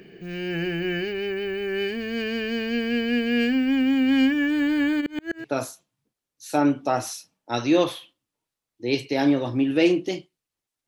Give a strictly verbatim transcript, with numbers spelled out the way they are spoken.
Estas santas a Dios de este año dos mil veinte,